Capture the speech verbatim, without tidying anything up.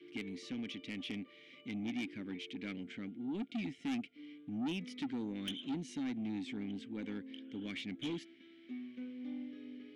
giving so much attention and media coverage to Donald Trump. What do you think needs to go on inside newsrooms, whether the Washington Post,